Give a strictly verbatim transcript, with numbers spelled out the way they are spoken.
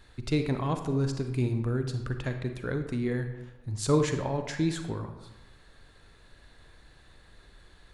be taken off the list of game birds and protected throughout the year, and so should all tree squirrels.